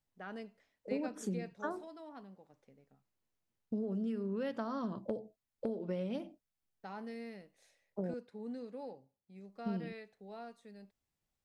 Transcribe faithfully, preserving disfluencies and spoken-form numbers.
나는 내가 오, 그게 더 진짜? 선호하는 것 같아, 내가. 오, 언니 의외다. 어, 어, 왜? 나는 어, 그 돈으로 응. 육아를 도와주는